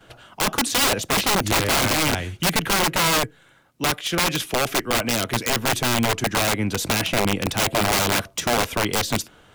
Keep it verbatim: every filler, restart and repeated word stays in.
I could see that, especially in yeah, okay. You could kind of go, like, should I just forfeit right now? Because every turn your two dragons are smashing me and taking away like two or three essence